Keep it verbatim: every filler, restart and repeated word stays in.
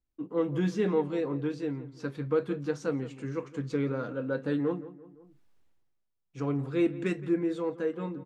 En deuxième, en vrai, en deuxième, ça fait bateau de dire ça, mais je te jure que je te dirais la, la, la Thaïlande. Genre une vraie bête de maison en Thaïlande.